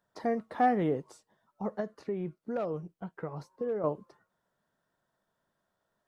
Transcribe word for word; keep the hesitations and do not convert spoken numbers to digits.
Ten chariots or a tree blown across the road.